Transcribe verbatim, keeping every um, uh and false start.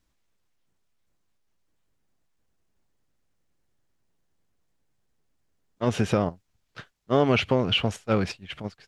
Non, c'est ça. Non, moi je pense, je pense ça aussi. Je pense que